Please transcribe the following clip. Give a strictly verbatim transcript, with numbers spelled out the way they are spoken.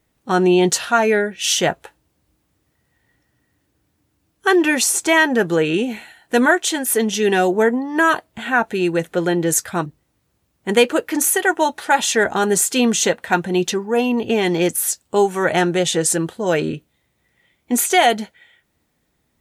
on the entire ship. Understandably, the merchants in Juneau were not happy with Belinda's comment, and they put considerable pressure on the steamship company to rein in its over-ambitious employee. Instead,